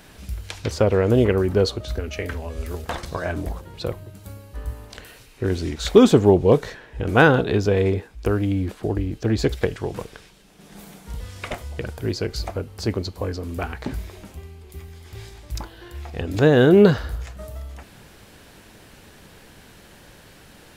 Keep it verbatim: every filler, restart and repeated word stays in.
et cetera. And then you're going to read this, which is going to change a lot of those rules or add more. So here's the exclusive rule book, and that is a thirty, forty, thirty-six page rule book. Yeah, thirty-six, but sequence of plays on the back. And then